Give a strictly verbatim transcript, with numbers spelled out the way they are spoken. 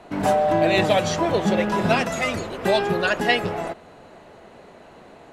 And it is on swivel, so they cannot tangle. The dogs will not tangle.